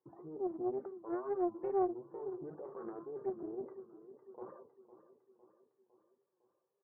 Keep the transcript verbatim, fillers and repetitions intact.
movement of another degree of